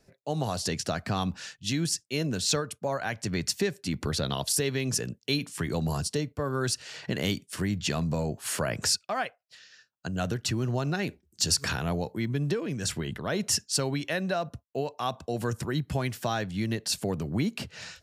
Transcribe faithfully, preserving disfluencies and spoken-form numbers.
Omaha Steaks dot com. Juice in the search bar activates fifty percent off savings and eight free Omaha Steak Burgers and eight free Jumbo Franks. All right, another two in one night. Just kind of what we've been doing this week, right? So we end up up over three point five units for the week.